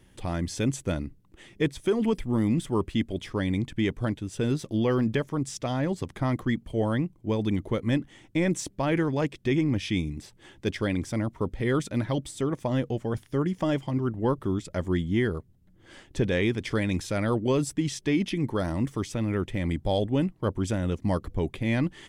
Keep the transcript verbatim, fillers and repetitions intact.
time since then. It's filled with rooms where people training to be apprentices learn different styles of concrete pouring, welding equipment, and spider-like digging machines. The training center prepares and helps certify over thirty-five hundred workers every year. Today, the training center was the staging ground for Senator Tammy Baldwin, Representative Mark Pocan,